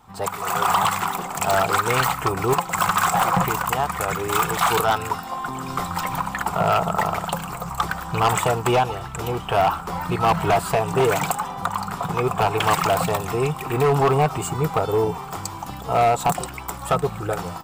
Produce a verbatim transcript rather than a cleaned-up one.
cek dulu mas. Uh, ini dulu bibitnya dari ukuran uh, enam sentian ya, ini udah lima belas senti ya, ini udah lima belas senti. Ini umurnya di sini baru uh, satu satu bulan ya.